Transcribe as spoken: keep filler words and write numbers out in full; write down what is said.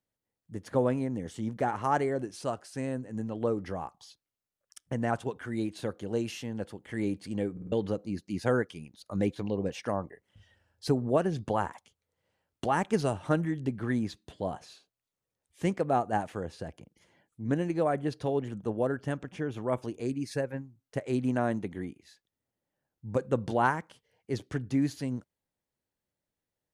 that's going in there. So you've got hot air that sucks in, and then the low drops. And that's what creates circulation. That's what creates, you know, builds up these, these hurricanes or makes them a little bit stronger. So what is black? Black is one hundred degrees plus. Think about that for a second. A minute ago, I just told you that the water temperatures are roughly eighty-seven to eighty-nine degrees. But the black is producing